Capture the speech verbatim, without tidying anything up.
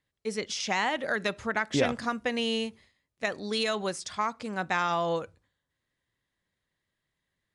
is it Shed or the production yeah. company that Leo was talking about?